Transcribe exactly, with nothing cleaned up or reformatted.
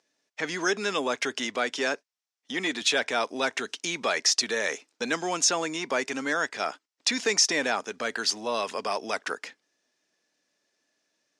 Have you ridden an electric e-bike yet? You need to check out Lectric E-Bikes today, the number one selling e-bike in America. Two things stand out that bikers love about Lectric.